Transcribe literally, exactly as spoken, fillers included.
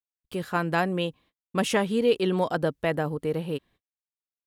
کہ خاندان میں مشاہیر علم و ادب پیدا ہوتے رہے۔